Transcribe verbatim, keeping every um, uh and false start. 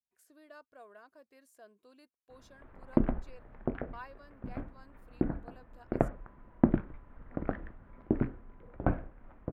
Maxvida प्रौढां खातीर संतुलित पोशण पूरक चेर by one get one free उपलब्ध आसा?